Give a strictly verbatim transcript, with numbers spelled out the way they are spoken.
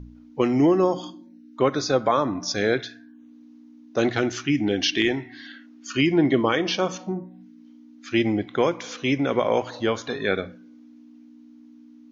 und nur noch Gottes Erbarmen zählt, dann kann Frieden entstehen. Frieden in Gemeinschaften, Frieden mit Gott, Frieden aber auch hier auf der Erde.